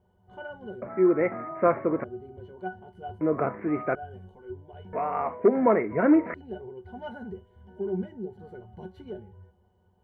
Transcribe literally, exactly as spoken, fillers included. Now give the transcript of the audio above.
ということで早速食べてみましょうか。熱々のがっつりしたこれうまいわー。ほんまね、やみつきになるほどたまらんで、この麺の太さがバッチリやね。